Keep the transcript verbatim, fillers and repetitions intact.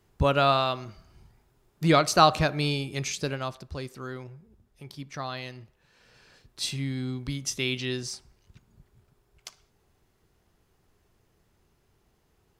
But um, the art style kept me interested enough to play through and keep trying to beat stages.